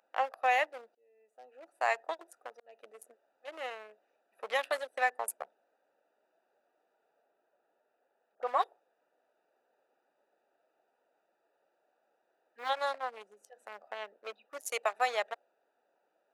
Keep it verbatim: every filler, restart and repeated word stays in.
Incroyable, donc euh, cinq jours, ça compte quand on a que des semaines. Euh, il faut bien choisir ses vacances, quoi. Comment? Non, non, non, mais c'est sûr, c'est incroyable. Mais du coup, c'est parfois, il y a plein